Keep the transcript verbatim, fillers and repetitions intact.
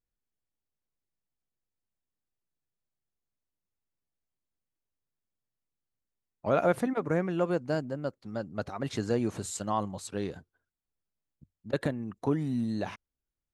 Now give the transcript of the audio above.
ولا فيلم ابراهيم الابيض ده ده ما ما ما اتعملش زيه في الصناعه المصريه. ده كان كل